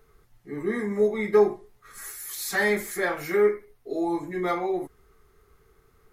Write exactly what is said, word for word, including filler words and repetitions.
Rue Morideau, Saint-Ferjeux au numéro